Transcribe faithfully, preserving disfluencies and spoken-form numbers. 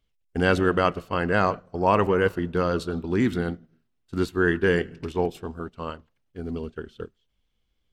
And as we're about to find out, a lot of what Effie does and believes in to this very day results from her time in the military service.